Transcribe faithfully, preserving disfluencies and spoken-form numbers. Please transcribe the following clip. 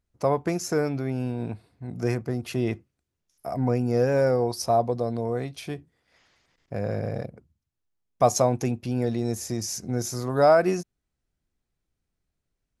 Tava pensando em, de repente, amanhã ou sábado à noite, passar um tempinho ali nesses, nesses lugares.